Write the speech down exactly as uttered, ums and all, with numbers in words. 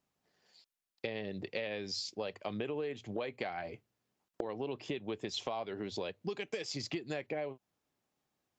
And as like a middle-aged white guy or a little kid with his father who's like, look at this, he's getting that guy with